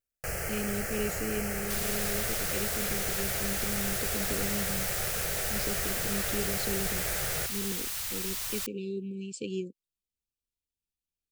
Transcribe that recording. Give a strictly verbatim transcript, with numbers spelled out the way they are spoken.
Eh, no me parece nada raro que tú quieras compartir el momento contigo mismo. No sé, estar tranquilo, solo, o sea, normal. La verdad que sí lo hago muy seguido.